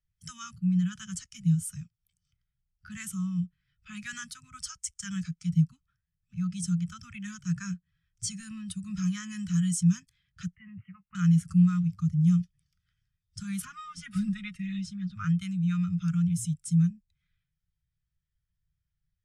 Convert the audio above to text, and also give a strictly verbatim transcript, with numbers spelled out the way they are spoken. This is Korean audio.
동안 고민을 하다가 찾게 되었어요. 그래서 발견한 쪽으로 첫 직장을 갖게 되고 여기저기 떠돌이를 하다가 지금은 조금 방향은 다르지만 같은 직업군 안에서 근무하고 있거든요. 저희 사무실 분들이 들으시면 좀 안 되는 위험한 발언일 수 있지만